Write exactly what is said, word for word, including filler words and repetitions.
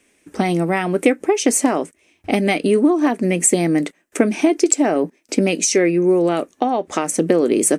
playing around with their precious health, and that you will have them examined from head to toe to make sure you rule out all possibilities of